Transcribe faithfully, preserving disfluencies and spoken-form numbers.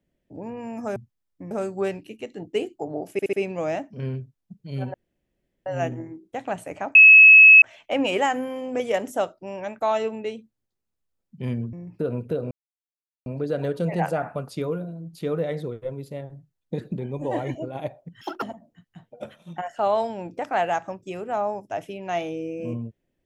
cũng hơi hơi quên cái cái tình tiết của bộ phim rồi á. Ừ. Ừ. Nên là ừ. chắc là sẽ khóc. Em nghĩ là anh bây giờ anh search anh coi luôn đi. Ừ. Ừ. Tưởng tưởng bây giờ nếu trong trên rạp còn chiếu chiếu để anh rủ em đi xem. Đừng có bỏ anh ở lại. À không, chắc là rạp không chiếu đâu, tại phim này ừ.